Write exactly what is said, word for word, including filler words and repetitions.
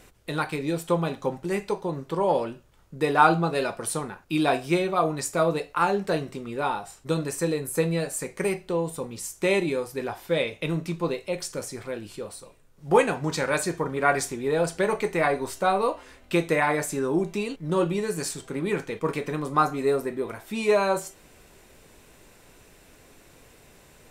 en la que Dios toma el completo control del alma de la persona y la lleva a un estado de alta intimidad, donde se le enseña secretos o misterios de la fe en un tipo de éxtasis religioso. Bueno, muchas gracias por mirar este video. Espero que te haya gustado, que te haya sido útil. No olvides de suscribirte porque tenemos más videos de biografías,